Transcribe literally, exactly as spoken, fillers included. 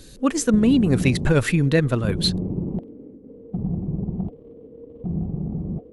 What is the meaning of these perfumed envelopes?